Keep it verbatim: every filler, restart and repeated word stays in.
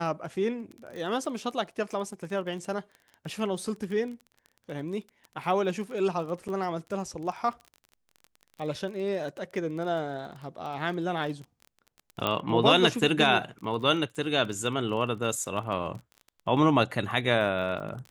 ابقى فين، يعني مثلا مش هطلع كتير، اطلع مثلا تلاتين اربعين سنه، اشوف انا وصلت فين، فاهمني؟ احاول اشوف ايه الحاجات اللي انا عملت لها اصلحها، علشان ايه اتاكد ان انا هبقى هعمل اللي انا عايزه. اه موضوع وبرضه انك اشوف الدنيا. ترجع موضوع انك ترجع بالزمن لورا ده الصراحة عمره ما كان حاجة